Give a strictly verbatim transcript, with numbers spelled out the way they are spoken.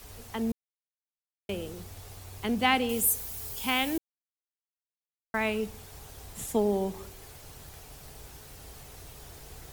another thing, and that is, can pray for